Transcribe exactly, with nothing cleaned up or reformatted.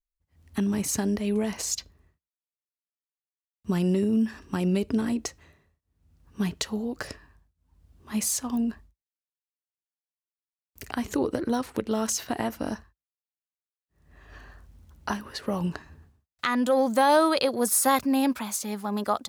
and my Sunday rest, my noon, my midnight, my talk, my song. I thought that love would last forever. I was wrong. And although it was certainly impressive when we got